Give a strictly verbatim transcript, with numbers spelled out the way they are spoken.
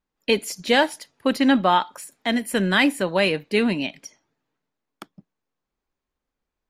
It's just put in a box and it's a nicer way of doing it.